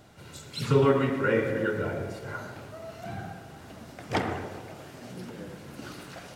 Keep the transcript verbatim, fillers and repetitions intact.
So, Lord, we pray for your guidance now.